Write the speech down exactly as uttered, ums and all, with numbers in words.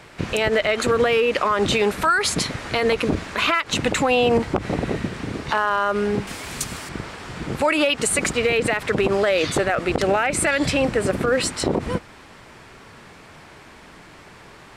And the eggs were laid on June first, and they can hatch between um, forty-eight to sixty days after being laid. So that would be July seventeenth is the first